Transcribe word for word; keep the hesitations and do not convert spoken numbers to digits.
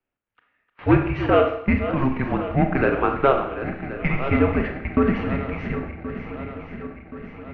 Fue quizás esto lo que motivó que la hermandad erigiera un escrito de servicio.